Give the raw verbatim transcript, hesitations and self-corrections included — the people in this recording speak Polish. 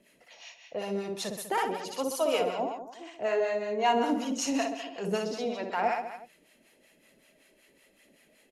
Ym, przedstawić po swojemu, yy, mianowicie zacznijmy tak.